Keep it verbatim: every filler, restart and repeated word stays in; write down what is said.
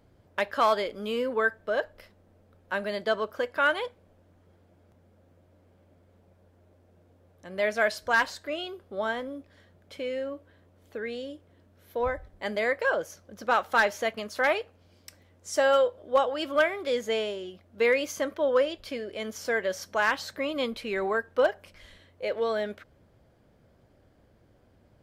I called it New Workbook. I'm going to double click on it. And there's our splash screen. One, two, three, four, and there it goes. It's about five seconds, right? So what we've learned is a very simple way to insert a splash screen into your workbook. It will improve